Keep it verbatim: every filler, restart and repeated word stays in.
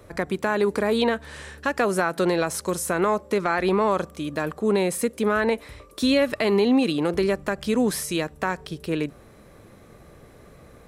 La capitale ucraina ha causato nella scorsa notte vari morti. Da alcune settimane Kiev è nel mirino degli attacchi russi, attacchi che le